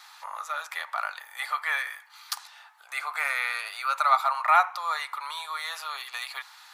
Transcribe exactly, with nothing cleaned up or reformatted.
No, ¿sabes qué? Párale. Dijo que, dijo que iba a trabajar un rato ahí conmigo y eso, y le dije...